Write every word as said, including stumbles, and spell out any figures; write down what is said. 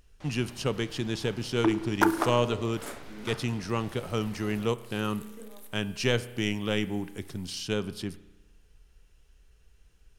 range of topics in this episode, including fatherhood, getting drunk at home during lockdown, and Jeff being labelled a conservative